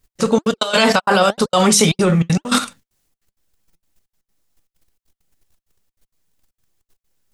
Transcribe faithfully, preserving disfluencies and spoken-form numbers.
Tu computadora estaba al lado de tu cama y seguís durmiendo.